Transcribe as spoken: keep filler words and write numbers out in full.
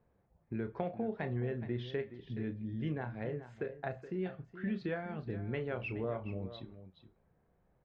Le concours annuel d'échecs de Linares attire plusieurs des meilleurs joueurs mondiaux.